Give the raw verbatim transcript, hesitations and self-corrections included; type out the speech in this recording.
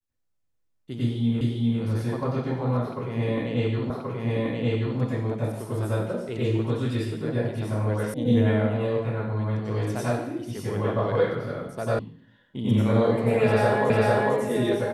Y, y no sé cuánto tiempo más, porque, eh, yo, porque eh, yo como tengo tantas cosas altas, él con su yesito ya empieza a moverse y me da miedo que en algún momento él salte y se vuelva a poder, o sea, salte y no me voy a hacer por esa y esa